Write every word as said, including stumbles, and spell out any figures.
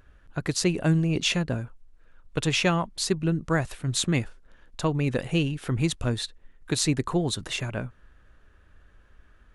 I could see only its shadow, but a sharp, sibilant breath from Smith told me that he, from his post, could see the cause of the shadow.